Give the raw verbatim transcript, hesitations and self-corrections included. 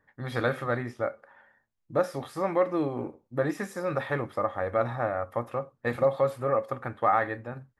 مش هيلعب في باريس لا. بس وخصوصا برضو باريس السيزون ده حلو بصراحة، هيبقى لها فترة، هي في الأول خالص في دوري الأبطال كانت واقعة جدا.